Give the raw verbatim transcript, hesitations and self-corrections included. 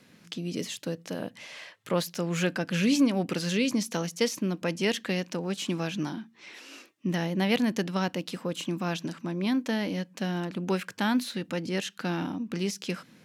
видит, что это просто уже как жизнь, образ жизни стал, естественно, поддержка это очень важна. Да, и, наверное, это два таких очень важных момента. Это любовь к танцу и поддержка близких.